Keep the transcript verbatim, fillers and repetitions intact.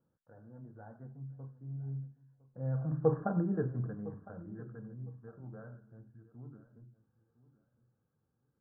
Pra mim, amizade é como se fosse, é, como se fosse família, assim, pra mim. Família, pra mim, em primeiro lugar, antes de tudo, assim.